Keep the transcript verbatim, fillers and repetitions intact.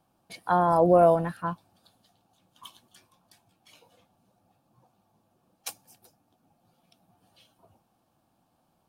เอ่อ world นะคะ